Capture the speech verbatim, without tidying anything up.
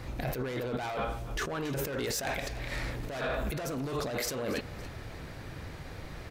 at the rate of about twenty to thirty a second, but it doesn't look like still image.